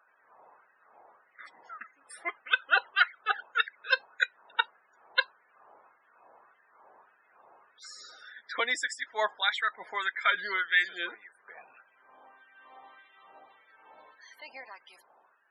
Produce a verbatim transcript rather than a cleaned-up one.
twenty sixty-four flashback before the Kaiju invasion. I figured I'd give